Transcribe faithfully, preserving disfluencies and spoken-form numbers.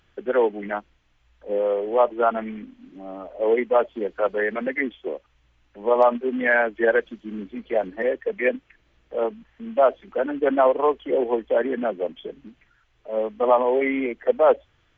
درەوە بووینە وا بزانم ئەوەی باسی ئەکا بە ئێمە نەگەیشتووە بەڵام دنیا زیارەتێکی نزیکیان هەیە کە بێن باسی بکەن لە ناوڕۆکی ئەو هۆلتاریە نازانم چێت بەڵام ئەوەی کە باس